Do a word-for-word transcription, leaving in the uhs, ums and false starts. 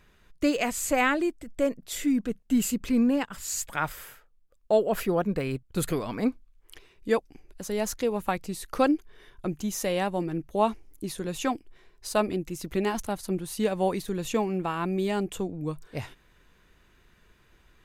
Det er særligt den type disciplinær straf over fjorten dage, du skriver om, ikke? Jo, altså jeg skriver faktisk kun om de sager, hvor man bruger isolation som en disciplinærstraf, som du siger, hvor isolationen varer mere end to uger. Ja.